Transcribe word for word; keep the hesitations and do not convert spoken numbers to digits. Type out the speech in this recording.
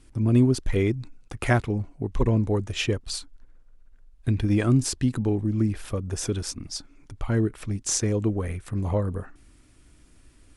The money was paid, the cattle were put on board the ships, and to the unspeakable relief of the citizens, the pirate fleet sailed away from the harbor.